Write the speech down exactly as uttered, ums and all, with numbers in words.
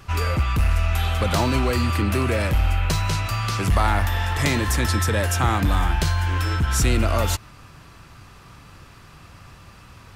Yeah. But the only way you can do that is by paying attention to that timeline, seeing the ups.